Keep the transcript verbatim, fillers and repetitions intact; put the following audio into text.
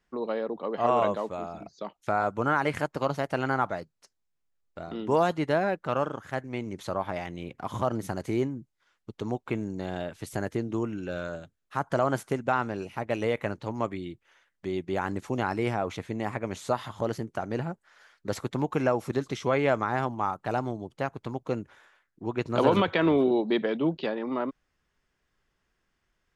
يغيروك او يحاولوا اه يرجعوك ف روتين، صح. فبناء عليه خدت قرار ساعتها ان انا ابعد. امم. فبعدي ده قرار خد مني بصراحة، يعني أخرني سنتين. كنت ممكن آه، في السنتين دول آه، حتى لو أنا ستيل بعمل الحاجة اللي هي كانت هما بي بي بيعنفوني عليها أو شايفين إن هي حاجة مش صح خالص أنت تعملها. بس كنت ممكن لو فضلت شوية معاهم مع كلامهم وبتاع كنت ممكن وجهة طب نظري هم تتغير. كانوا بيبعدوك يعني هم